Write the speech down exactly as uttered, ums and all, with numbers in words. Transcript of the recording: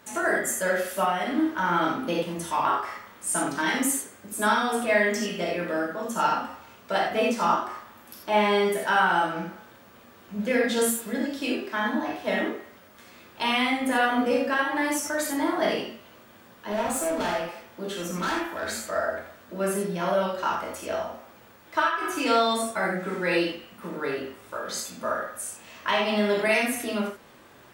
Birds, they're fun. Um, they can talk sometimes. It's not always guaranteed that your bird will talk, but they talk. And um, they're just really cute, kind of like him. And um, they've got a nice personality. I also like, which was my first bird, was a yellow cockatiel. Cockatiels are great, great first birds. I mean, in the grand scheme of